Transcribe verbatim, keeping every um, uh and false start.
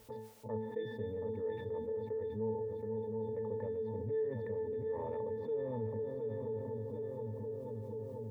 are facing in the direction of the surface normal. So I click on this one here, it's going to draw it out like so.